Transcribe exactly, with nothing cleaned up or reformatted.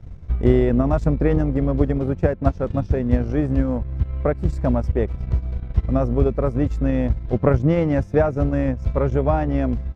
И на нашем тренинге мы будем изучать наши отношения с жизнью в практическом аспекте. У нас будут различные упражнения, связанные с проживанием